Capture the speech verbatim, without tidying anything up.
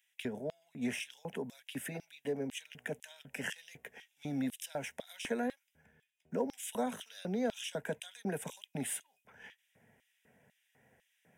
טרור ישירות או בעקיפין בידי ממשלת קטר כחלק ממבצע ההשפעה שלהם? לא מופרך להניח שהקטרים לפחות ניסו.